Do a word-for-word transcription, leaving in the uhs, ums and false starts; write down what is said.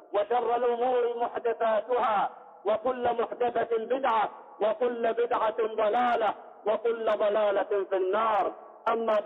وشر الأمور محدثاتها وكل محدثة بدعة وكل بدعة ضلالة وكل ضلالة في النار. أما